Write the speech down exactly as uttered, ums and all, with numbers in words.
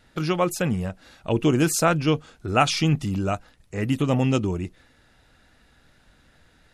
Sergio Valsania, autori del saggio La scintilla, edito da Mondadori.